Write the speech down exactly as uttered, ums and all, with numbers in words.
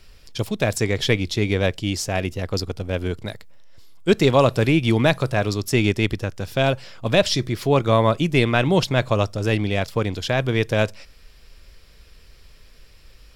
és a futárcégek segítségével ki is szállítják azokat a vevőknek. Öt év alatt a régió meghatározó cégét építette fel, a Webshipi forgalma idén már most meghaladta az egy milliárd forintos árbevételt,